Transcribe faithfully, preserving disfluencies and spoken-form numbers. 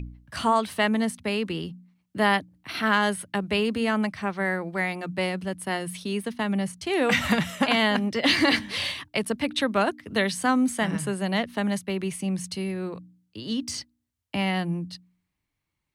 called Feminist Baby that has a baby on the cover wearing a bib that says he's a feminist too. And it's a picture book. There's some sentences in it. Feminist Baby seems to eat and